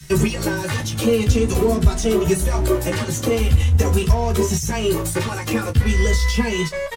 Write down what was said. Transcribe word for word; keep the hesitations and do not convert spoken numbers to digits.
Realize that you can't change the world by changing yourself, and understand that we all just the same. So when I count to three, let's change.